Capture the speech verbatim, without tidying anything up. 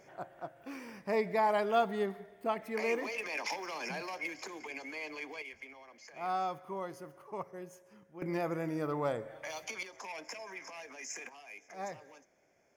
Hey, God, I love you. Talk to you hey, later. Wait a minute. Hold on. I love you, too, in a manly way, if you know what I'm saying. Uh, of course, of course. Wouldn't have it any other way. Hey, I'll give you a call and tell Revive I said hi. Hey. I went